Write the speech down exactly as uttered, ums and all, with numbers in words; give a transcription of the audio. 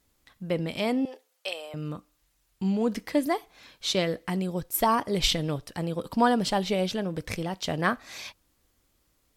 במעין אמ, מוד כזה של אני רוצה לשנות. אני, כמו למשל שיש לנו בתחילת שנה,